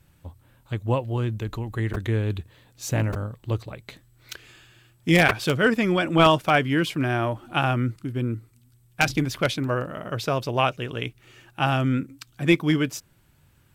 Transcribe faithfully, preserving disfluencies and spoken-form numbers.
Like, what would the greater good center look like? Yeah. So if everything went well five years from now, um, we've been asking this question of our, ourselves a lot lately. Um, I think we would